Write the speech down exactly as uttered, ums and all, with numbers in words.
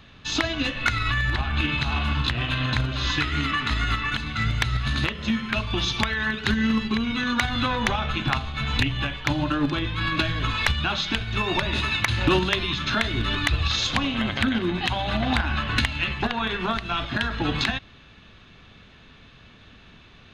Sing it! Rocky Mountain, Tennessee. Head two couples square through, move around the Rocky Top. Meet that corner waiting there. Now step away, the ladies trade. Swing through all night. And boy, run now careful.